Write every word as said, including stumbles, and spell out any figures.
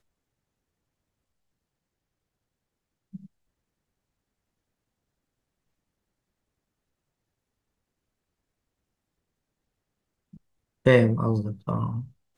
فاهم قصدك اه.